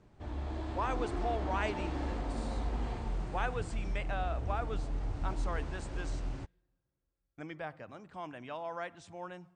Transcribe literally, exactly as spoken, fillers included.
Why was Paul writing this? Why was he, uh, why was, I'm sorry, this, this, let me back up. Let me calm down. Y'all all right this morning?